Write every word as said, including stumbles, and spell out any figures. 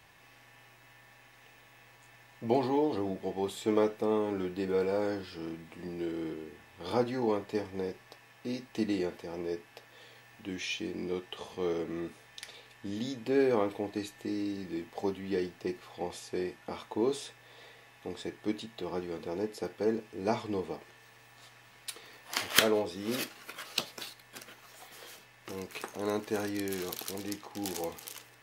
Bonjour, je vous propose ce matin le déballage d'une radio internet et télé internet de chez notre euh, leader incontesté des produits high-tech français Arcos. Donc cette petite radio internet s'appelle l'Arnova. Allons-y. Donc à l'intérieur on découvre